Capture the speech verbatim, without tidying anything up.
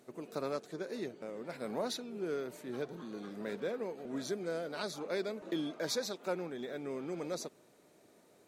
كل قرارات غذائية، ونحن نواصل في هذا الميدان ويلزمنا نعزوا أيضا الأساس القانوني، لأنه نوم النصر